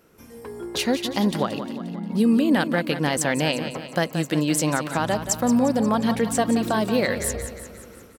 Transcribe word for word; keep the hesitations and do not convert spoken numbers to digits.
Church and Dwight. You may not recognize our name, but you've been using our products for more than one hundred seventy-five years.